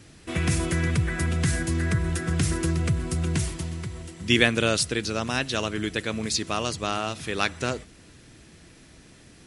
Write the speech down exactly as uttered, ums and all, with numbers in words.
Divendres tretze de maig a la Biblioteca Municipal es va fer l'acte